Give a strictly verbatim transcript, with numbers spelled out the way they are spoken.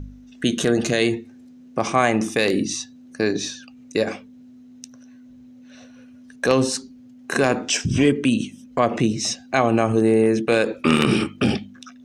be Killing K behind FaZe, because yeah, Ghost got trippy R Ps. I don't know who it is, but